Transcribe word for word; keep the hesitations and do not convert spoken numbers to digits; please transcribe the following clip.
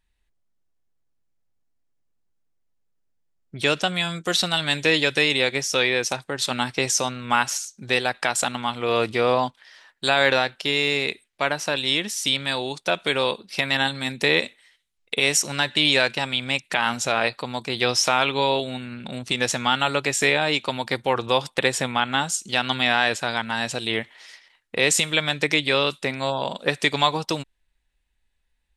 Yo también personalmente, yo te diría que soy de esas personas que son más de la casa nomás. Luego yo, la verdad que para salir sí me gusta, pero generalmente es una actividad que a mí me cansa. Es como que yo salgo un, un fin de semana o lo que sea y como que por dos, tres semanas ya no me da esa ganas de salir. Es simplemente que yo tengo, estoy como acostumbrado.